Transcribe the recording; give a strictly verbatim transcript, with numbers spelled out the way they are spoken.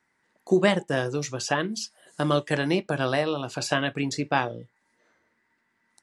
Coberta a dos vessants amb el carener paral·lel a la façana principal.